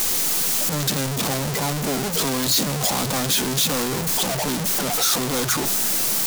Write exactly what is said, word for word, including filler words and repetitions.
目前同中部作为清华大学校友总会所在处。